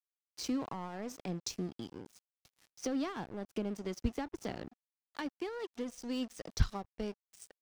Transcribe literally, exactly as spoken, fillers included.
two R's and two E's. So yeah, let's get into this week's episode. I feel like this week's topics